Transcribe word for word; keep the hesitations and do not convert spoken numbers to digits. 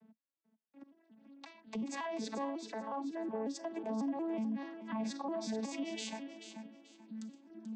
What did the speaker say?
These high schools are all members of the Illinois High School Association.